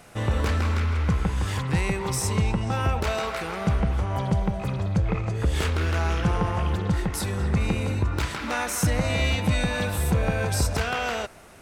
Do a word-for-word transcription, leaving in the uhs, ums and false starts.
They will sing my welcome home, but I long to meet my Savior first.